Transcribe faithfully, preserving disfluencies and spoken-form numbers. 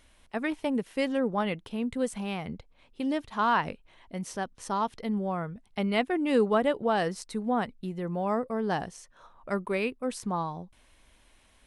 Everything the fiddler wanted came to his hand. He lived high, and slept soft and warm, and never knew what it was to want either more or less, or great or small.